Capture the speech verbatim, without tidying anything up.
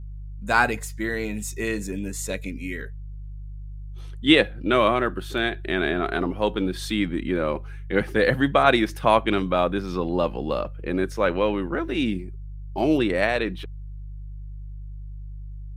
that experience is in the second year. Yeah, no, one hundred percent. And, and and I'm hoping to see that, you know, if everybody is talking about this is a level up. And it's like, well, we really only added